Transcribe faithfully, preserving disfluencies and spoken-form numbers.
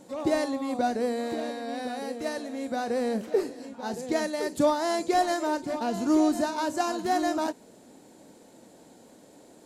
دل میبره دل میبره از گل تو گل من، از روز ازل دل من